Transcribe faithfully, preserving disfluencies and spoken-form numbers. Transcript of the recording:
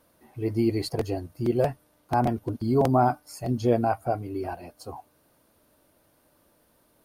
li diris tre ĝentile, tamen kun ioma senĝena familiareco.